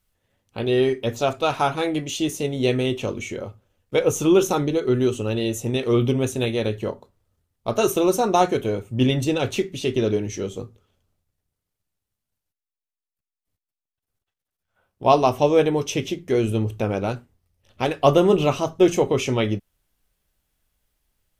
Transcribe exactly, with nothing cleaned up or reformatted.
Hani etrafta herhangi bir şey seni yemeye çalışıyor. Ve ısırılırsan bile ölüyorsun. Hani seni öldürmesine gerek yok. Hatta ısırılırsan daha kötü. Bilincini açık bir şekilde dönüşüyorsun. Valla favorim o çekik gözlü muhtemelen. Hani adamın rahatlığı çok hoşuma gidiyor.